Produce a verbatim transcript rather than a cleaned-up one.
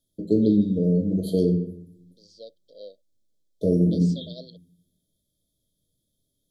في كل المنوفية. بالظبط اه. طيب. بس يا معلم،